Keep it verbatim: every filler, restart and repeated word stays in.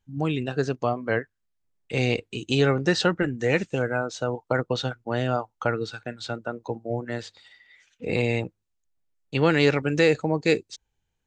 muy lindas que se puedan ver eh, y, y realmente sorprenderte, ¿verdad? O sea, buscar cosas nuevas, buscar cosas que no sean tan comunes. eh, y bueno, y de repente es como que